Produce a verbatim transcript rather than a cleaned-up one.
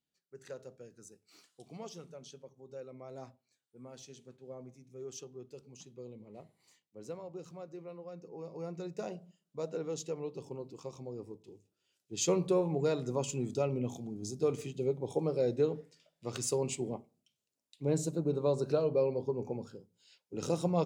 בתחילת הפרק הזה. וכמו שנתן שבח כבודה אל המעלה, ומה שיש בתורה האמיתית והיושר ביותר כמו שהתברר למעלה, ועל זה אמר רבי נחמן דאב לנו אוריינתא ליטאי, באת לבאר שתי עמלות האחרונות וכך אמר יבוא טוב. לשון טוב מורה על הדבר שהוא נבדל מן החומרי, וזה טוב לפי שדבק בחומר ההיעדר והחיסרון שהוא רע. ואין ספק בדבר זה כלל ובעל ומלכות במקום אחר. ולכך אמר